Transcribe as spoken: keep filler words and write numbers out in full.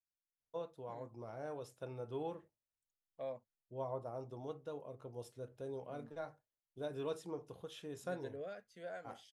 مم. واقعد معاه واستنى دور، اه. واقعد عنده مدة واركب مواصلات تاني وارجع. لا دلوقتي ما بتاخدش ده ثانية. دلوقتي بقى ع- مش